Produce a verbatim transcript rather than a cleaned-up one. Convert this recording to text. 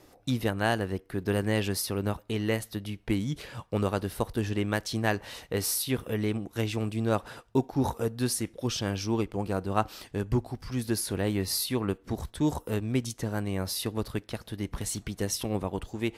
hivernale avec de la neige sur le nord et l'est du pays. On aura de fortes gelées matinales sur les régions du nord au cours de ces prochains jours et puis on gardera beaucoup plus de soleil sur le pourtour méditerranéen. Sur votre carte des précipitations, on va retrouver